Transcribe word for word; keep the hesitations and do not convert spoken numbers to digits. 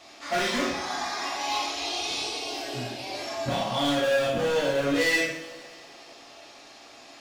പഠിക്കൂ. പാറ പോലെ